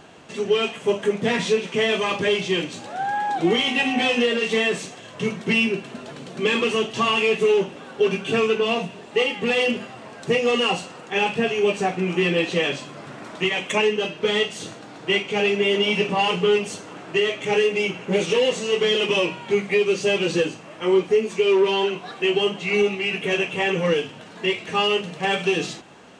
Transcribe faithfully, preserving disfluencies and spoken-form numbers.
To work for compassionate care of our patients. We didn't build the N H S to be members of Target or, or to kill them off. They blame thing on us. And I'll tell you what's happening to the N H S. They are cutting the beds, they're cutting the A and E departments, they're cutting the resources available to give the services. And when things go wrong, they want you and me to carry the can for it. They can't have this.